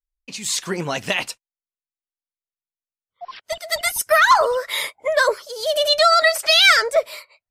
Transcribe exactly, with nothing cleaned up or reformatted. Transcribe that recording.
Why'd you scream like that? The, the, the scroll! No, you, you don't understand!